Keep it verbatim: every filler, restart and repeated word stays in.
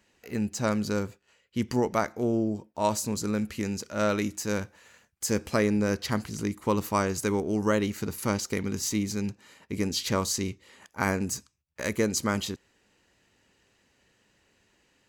in terms of he brought back all Arsenal's Olympians early to to play in the Champions League qualifiers. They were all ready for the first game of the season against Chelsea and against Manchester.